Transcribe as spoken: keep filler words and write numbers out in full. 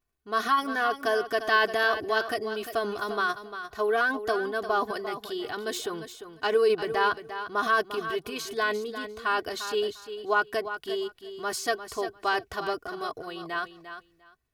ꯃꯍꯥꯛꯅ ꯀꯜꯀꯇꯥꯗ ꯋꯥꯀꯠ ꯃꯤꯐꯝ ꯑꯃ ꯊꯧꯔꯥꯡ ꯇꯧꯅꯕ ꯍꯣꯠꯅꯈꯤ ꯑꯃꯁꯨꯡ ꯑꯔꯣꯏꯕꯗ ꯃꯍꯥꯛꯀꯤ ꯕ꯭ꯔꯤꯇꯤꯁ ꯂꯥꯟꯃꯤꯒꯤ ꯊꯥꯛ ꯑꯁꯤ ꯋꯥꯀꯠꯀꯤ ꯃꯁꯛ ꯊꯣꯛꯄ ꯊꯕꯛ ꯑꯃ ꯑꯣꯏꯅ